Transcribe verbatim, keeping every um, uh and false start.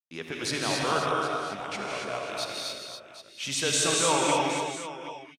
If it was in Alberta, I'm not sure about this. She says, so no.